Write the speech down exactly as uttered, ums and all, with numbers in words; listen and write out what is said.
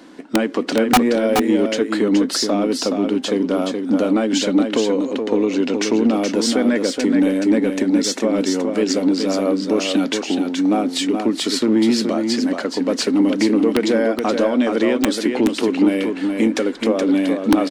najpotrebnija i očekujem od savjeta budućeg da, da najviše na to položi računa, a da sve negativne, negativne stvari vezane za bošnjačku naciju u Republici Srbiji izbaci, nekako bace na marginu događaja, a da one vrijednosti kulturne, intelektualne